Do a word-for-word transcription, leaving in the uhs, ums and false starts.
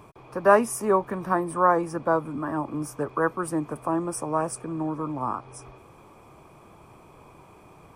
Today's seal contains rays above the mountains that represent the famous Alaskan Northern Lights.